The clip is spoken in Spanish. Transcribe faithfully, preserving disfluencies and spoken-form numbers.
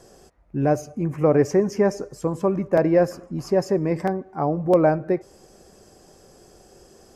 Las inflorescencias son solitarias y se asemejan a un volante.